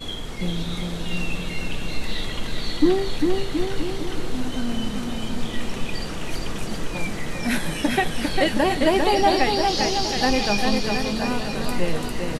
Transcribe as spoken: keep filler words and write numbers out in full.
え、だいたいなんか誰か誰か誰かって